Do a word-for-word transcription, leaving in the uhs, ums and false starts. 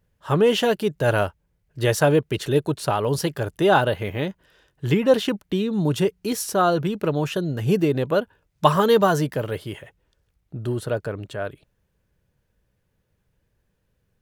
हमेशा की तरह, जैसा वे पिछले कुछ सालों से करते आ रहे हैं, लीडरशिप टीम मुझे इस साल भी प्रमोशन नहीं देने पर बहानेबाज़ी कर रही है। दूसरा कर्मचारी